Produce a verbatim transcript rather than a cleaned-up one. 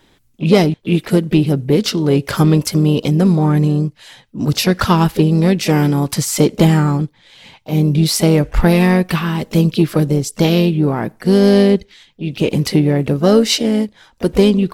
Yeah, you could be habitually coming to me in the morning with your coffee and your journal to sit down and you say a prayer. God, thank you for this day. You are good. You get into your devotion, but then you